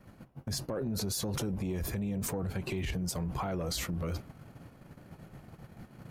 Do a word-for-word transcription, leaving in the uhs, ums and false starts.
The Spartans assaulted the Athenian fortifications on Pylos from both